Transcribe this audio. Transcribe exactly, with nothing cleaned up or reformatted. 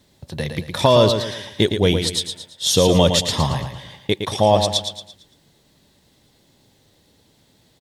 today because it wastes so much time. It costs